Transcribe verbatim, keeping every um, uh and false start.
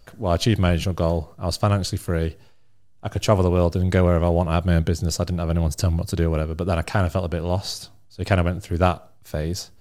well, I achieved my original goal. I was financially free. I could travel the world and go wherever I want. I had my own business. I didn't have anyone to tell me what to do or whatever. But then I kind of felt a bit lost. So I kind of went through that phase.